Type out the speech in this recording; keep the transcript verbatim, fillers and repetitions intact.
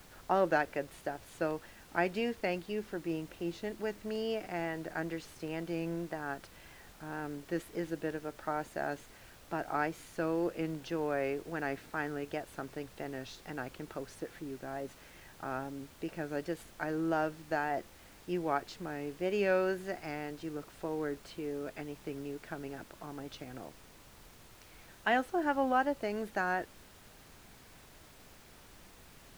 all of that good stuff. So I do thank you for being patient with me and understanding that um, this is a bit of a process, but I so enjoy when I finally get something finished and I can post it for you guys, um, because I just, I love that you watch my videos and you look forward to anything new coming up on my channel. I also have a lot of things that